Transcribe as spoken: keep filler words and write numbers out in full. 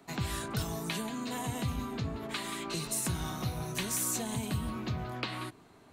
Call your name, it's all the same.